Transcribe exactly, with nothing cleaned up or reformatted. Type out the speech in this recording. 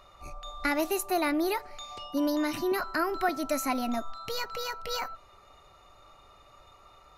A veces te la miro y me imagino a un pollito saliendo. Pío, pío, pío.